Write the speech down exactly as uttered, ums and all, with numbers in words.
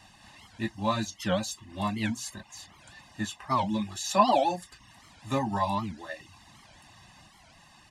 It was just one instance. His problem was solved the wrong way.